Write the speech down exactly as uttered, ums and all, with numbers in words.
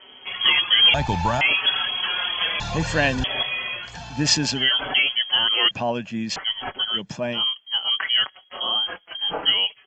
Michael Brown. Hey friend, this is a apologies. You're playing.